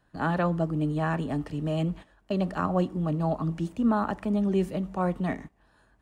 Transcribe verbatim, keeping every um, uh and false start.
Ang araw bago nangyari ang krimen ay nag-away umano ang biktima at kanyang live-in partner.